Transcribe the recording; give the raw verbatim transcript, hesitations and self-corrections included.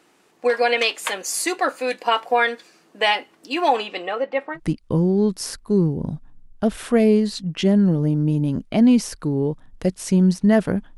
We're going to make some superfood popcorn that you won't even know the difference. The old school, a phrase generally meaning any school that seems never